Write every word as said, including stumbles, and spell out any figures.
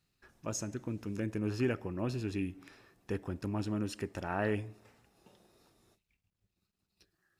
bastante contundente. No sé si la conoces o si te cuento más o menos qué trae.